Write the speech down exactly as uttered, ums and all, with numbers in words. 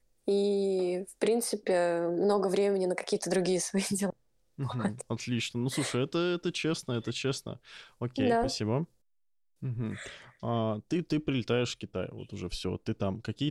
и, в принципе, много времени на какие-то другие свои дела. Угу, отлично. Ну, слушай, это, это честно, это честно. Окей, да. Спасибо. Угу. А, ты, ты прилетаешь в Китай, вот уже все, ты там. Какие